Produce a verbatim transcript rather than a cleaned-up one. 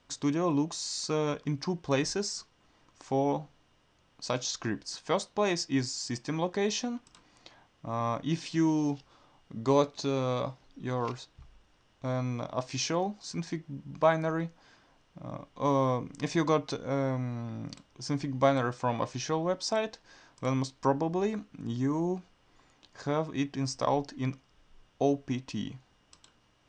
Studio looks uh, in two places for such scripts. First place is system location. Uh, if you got uh, your an official Synfig binary, uh, uh, if you got um, Synfig binary from official website, then most probably you have it installed in O P T.